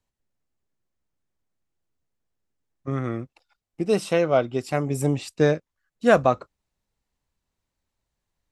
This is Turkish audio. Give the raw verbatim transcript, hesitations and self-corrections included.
Hı hı. Bir de şey var geçen bizim işte, ya bak,